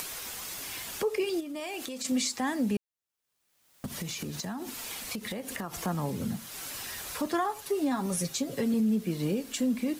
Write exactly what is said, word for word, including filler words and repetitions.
Bugün yine geçmişten bir taşıyacağım. Fikret Kaftanoğlu'nu. Fotoğraf dünyamız için önemli biri, çünkü